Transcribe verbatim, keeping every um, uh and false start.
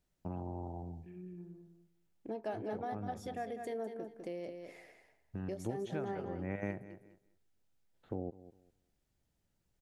あのうん。なんか、名前は知られてなくて、ー、うん、どっ予算がちなんだろうない。ね。そう。